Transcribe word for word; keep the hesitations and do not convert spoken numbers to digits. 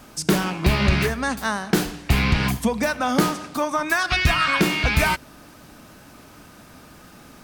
God gonna get me high. Forget the humps, cause I never die. I got